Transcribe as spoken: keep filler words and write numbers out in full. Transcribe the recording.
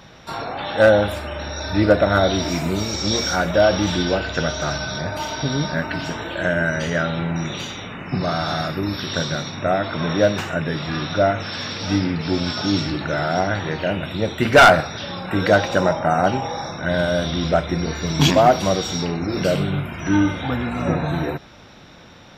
Eh, di Batang Hari ini ini ada di dua kecamatan ya, hmm. eh, eh, yang baru kita data, kemudian ada juga di Bungku juga, ya kan, artinya tiga ya, tiga kecamatan eh, di Batin dua puluh empat, Marosebulu dan di Bungku.